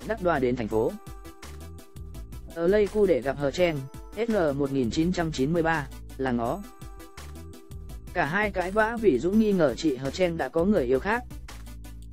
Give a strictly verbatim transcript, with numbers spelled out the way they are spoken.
đắc đoa đến thành phố ở lây cu để gặp Hờ Chen, S N một nghìn chín trăm chín mươi ba, là ngó. Cả hai cãi vã vì Dũng nghi ngờ chị Hờ Chen đã có người yêu khác.